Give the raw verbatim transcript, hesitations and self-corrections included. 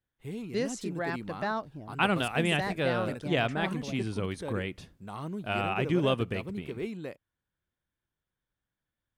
This he wrapped about him. I don't know. I mean, I think, uh, yeah, mac and cheese is always great. Uh, I do love a baked bean.